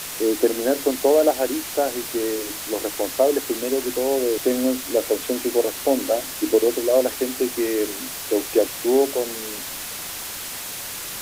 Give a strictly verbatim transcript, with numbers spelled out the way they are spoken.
eh, terminar con todas las aristas y que los responsables, primero que todo, tengan la sanción que corresponda, y por otro lado la gente que, que actuó con